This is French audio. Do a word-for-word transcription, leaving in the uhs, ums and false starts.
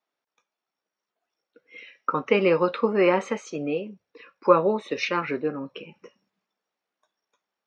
Quand elle est retrouvée assassinée, Poirot se charge de l'enquête.